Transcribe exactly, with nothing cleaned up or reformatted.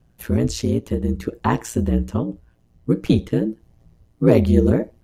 differentiated into accidental, repeated, regular,